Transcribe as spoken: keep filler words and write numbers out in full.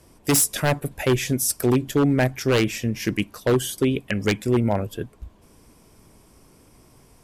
This type of patient's skeletal maturation should be closely and regularly monitored.